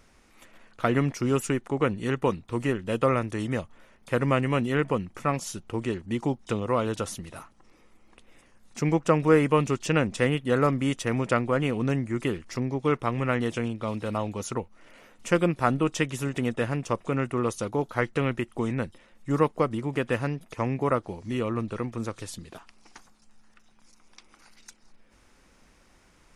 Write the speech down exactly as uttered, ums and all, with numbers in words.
갈륨 주요 수입국은 일본, 독일, 네덜란드이며 게르마늄은 일본, 프랑스, 독일, 미국 등으로 알려졌습니다. 중국 정부의 이번 조치는 제닛 옐런 미 재무장관이 오는 육 일 중국을 방문할 예정인 가운데 나온 것으로 최근 반도체 기술 등에 대한 접근을 둘러싸고 갈등을 빚고 있는 유럽과 미국에 대한 경고라고 미 언론들은 분석했습니다.